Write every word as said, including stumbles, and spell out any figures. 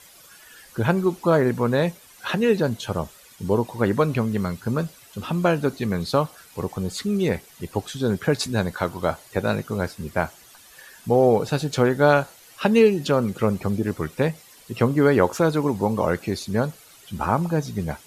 그 한국과 일본의 한일전처럼 모로코가 이번 경기만큼은 좀 한 발 더 뛰면서 모로코는 승리의 이 복수전을 펼친다는 각오가 대단할 것 같습니다. 뭐 사실 저희가 한일전 그런 경기를 볼 때 경기 외에 역사적으로 무언가 얽혀 있으면 좀 마음가짐이나